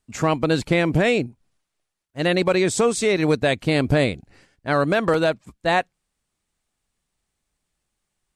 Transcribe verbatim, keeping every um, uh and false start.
Trump and his campaign and anybody associated with that campaign. Now, remember that that